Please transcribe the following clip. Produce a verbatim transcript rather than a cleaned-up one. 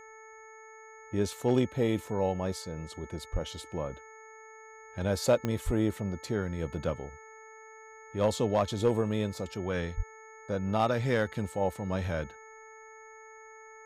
He has fully paid for all my sins with his precious blood, and has set me free from the tyranny of the devil. He also watches over me in such a way that not a hair can fall from my head.